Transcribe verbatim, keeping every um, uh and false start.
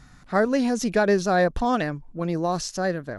Hardly has he got his eye upon him when he lost sight of him.